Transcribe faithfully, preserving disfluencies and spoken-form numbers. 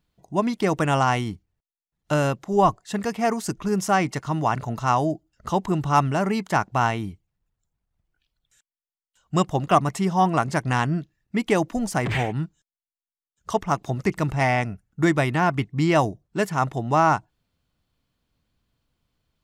ว่ามิเกลเป็นอะไรเออพวกฉันก็แค่รู้สึกคลื่นไส้จากคำหวานของเขาเขาพึมพำและรีบจากไปเมื่อผมกลับมาที่ห้องหลังจากนั้นมิเกลพุ่งใส่ผมเขาผลักผมติดกำแพงด้วยใบหน้าบิดเบี้ยวและถามผมว่า